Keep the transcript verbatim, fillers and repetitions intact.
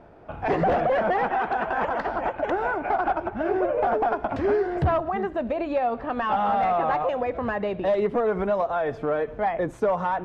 So when does the video come out uh, on that? Because I can't wait for my debut. Hey, you've heard of Vanilla Ice, right? Right. It's so hot